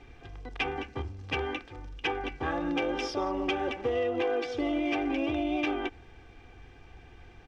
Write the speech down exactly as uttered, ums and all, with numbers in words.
And the song that they were singing